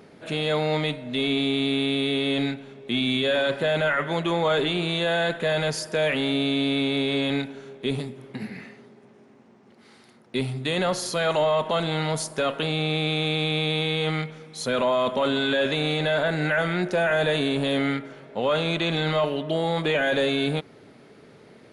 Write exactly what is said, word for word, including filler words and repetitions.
يوم الدين إياك نعبد وإياك نستعين اهدنا الصراط المستقيم صراط الذين أنعمت عليهم غير المغضوب عليهم